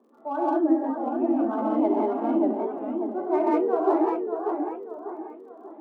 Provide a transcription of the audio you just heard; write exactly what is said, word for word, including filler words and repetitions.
call